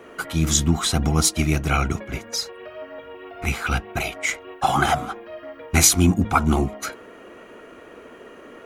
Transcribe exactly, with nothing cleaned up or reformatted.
Vlhký vzduch se bolestivě dral do plic. Rychle pryč, honem. Nesmím upadnout.